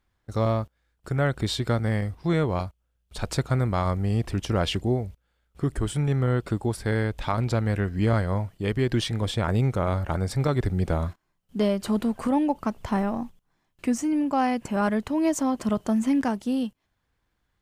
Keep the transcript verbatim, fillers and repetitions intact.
제가 그날 그 시간에 후회와 자책하는 마음이 들 줄 아시고 그 교수님을 그곳에 다한 자매를 위하여 예비해 두신 것이 아닌가라는 생각이 듭니다. 네, 저도 그런 것 같아요. 교수님과의 대화를 통해서 들었던 생각이